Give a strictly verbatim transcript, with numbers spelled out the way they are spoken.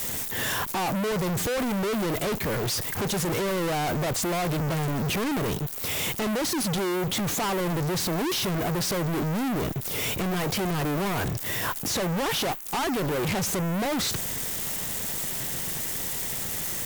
Uh, more than forty million acres, which is an area that's larger than Germany. And this is due to following the dissolution of the Soviet Union in nineteen ninety-one. So Russia arguably has the most